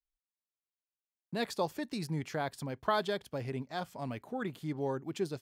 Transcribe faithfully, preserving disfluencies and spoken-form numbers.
Next, I'll fit these new tracks to my project by hitting F on my QWERTY keyboard, which is a